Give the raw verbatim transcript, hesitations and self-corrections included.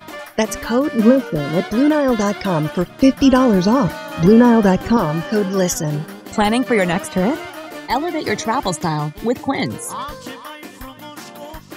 That's code LISTEN at Blue Nile dot com for fifty dollars off. Blue Nile dot com, code LISTEN. Planning for your next trip? Elevate your travel style with Quince.